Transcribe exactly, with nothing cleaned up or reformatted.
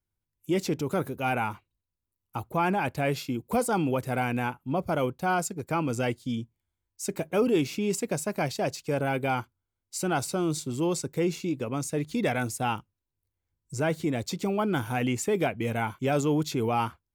ya ce to kar ka ƙara. A kwana a tashi kwatsam wata rana mafarauta suka kama zaki, suka ɗaure shi suka saka shi a cikin raga, suna son su zo su kai shi gaban sarki da ransa. Zaki na cikin wannan hali sai ga ɓera ya zo wucewa,